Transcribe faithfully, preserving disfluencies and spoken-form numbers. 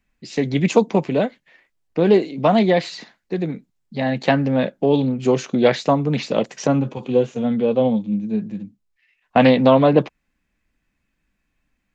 İşte gibi çok popüler. Böyle bana yaş dedim yani kendime, oğlum Coşku yaşlandın işte, artık sen de popüler seven bir adam oldun dedi, dedim. Hani normalde